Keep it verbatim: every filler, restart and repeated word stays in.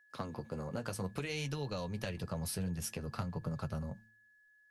韓国の。なんかそのプレイ動画を見たりとかもするんですけど、韓国の方の。